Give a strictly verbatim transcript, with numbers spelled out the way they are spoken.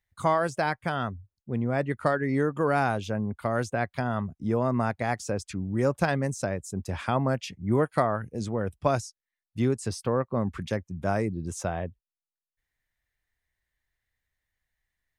Cars dot com. When you add your car to your garage on Cars dot com, you'll unlock access to real-time insights into how much your car is worth. Plus, view its historical and projected value to decide.